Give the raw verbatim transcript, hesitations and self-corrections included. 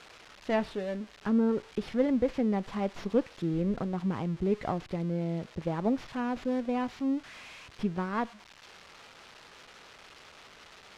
Sehr schön. Amel, ich will ein bisschen in der Zeit zurückgehen und nochmal einen Blick auf deine Bewerbungsphase werfen. Die war